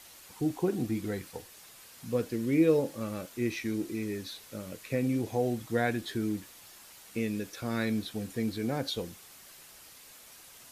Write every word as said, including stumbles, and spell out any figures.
who couldn't be grateful? But the real uh, issue is, uh, can you hold gratitude in the times when things are not so